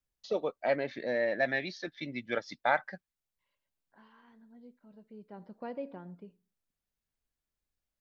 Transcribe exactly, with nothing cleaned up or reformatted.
visto- hai mai, eh, l'hai mai visto il film di Jurassic Park? Ah, non me lo ricordo più di tanto. Quale dei tanti?